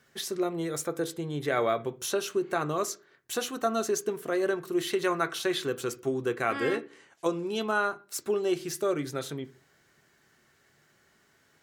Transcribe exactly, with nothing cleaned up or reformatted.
Wiesz, co dla mnie ostatecznie nie działa, bo przeszły Thanos, przeszły Thanos jest tym frajerem, który siedział na krześle przez pół dekady. Mm. On nie ma wspólnej historii z naszymi